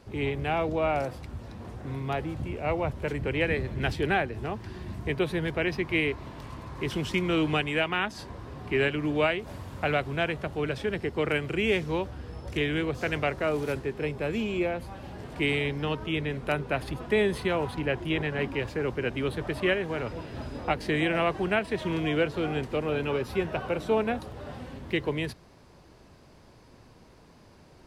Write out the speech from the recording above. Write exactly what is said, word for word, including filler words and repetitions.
en aguas marítimas, aguas territoriales nacionales, ¿no? Entonces me parece que es un signo de humanidad más que da el Uruguay al vacunar a estas poblaciones que corren riesgo, que luego están embarcados durante treinta días, que no tienen tanta asistencia o si la tienen hay que hacer operativos especiales. Bueno, accedieron a vacunarse, es un universo de un entorno de novecientas personas que comienza